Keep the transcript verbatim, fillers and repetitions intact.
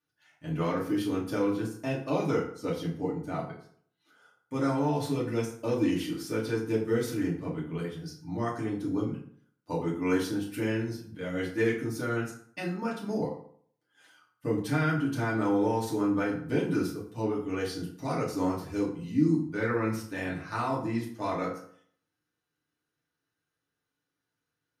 and artificial intelligence and other such important topics. But I'll also address other issues such as diversity in public relations, marketing to women, public relations trends, various data concerns, and much more. From time to time, I will also invite vendors of public relations products on to help you better understand how these products